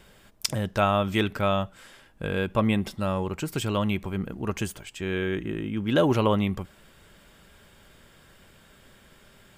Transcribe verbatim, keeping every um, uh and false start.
ta wielka, pamiętna uroczystość, ale o niej powiem, uroczystość, jubileusz, ale o niej